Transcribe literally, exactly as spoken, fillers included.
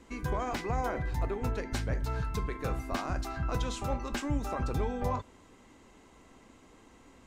quite blind. I don't expect to pick a fight. I just want the truth and to know what